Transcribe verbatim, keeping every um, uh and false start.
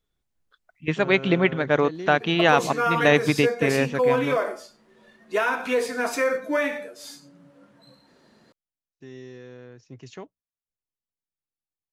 ये सब एक लिमिट में करो ताकि आप अपनी लाइफ Aproximadamente भी देखते रह sesenta y cinco सके हम लोग। bolívares. Ya empiecen a hacer cuentas. C'est euh, c'est une question?